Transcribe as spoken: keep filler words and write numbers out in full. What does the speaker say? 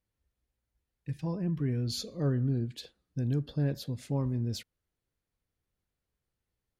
If all embryos are removed, then no planets will form in this region.